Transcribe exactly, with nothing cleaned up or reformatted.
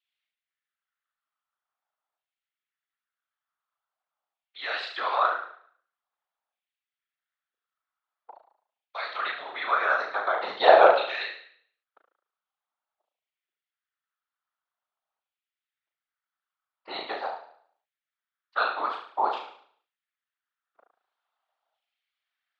यश जौहर, भाई थोड़ी मूवी वगैरह देखना बैठी क्या करते थे? ठीक है था, चल पूछ पूछ।